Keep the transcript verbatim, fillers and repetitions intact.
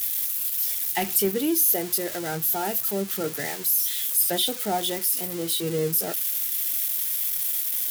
Activities center around five core programs. Special projects and initiatives are